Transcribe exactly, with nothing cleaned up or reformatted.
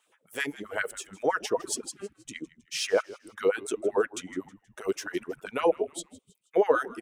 Then you have two more choices. Do you ship goods or do you go trade with the nobles? Or if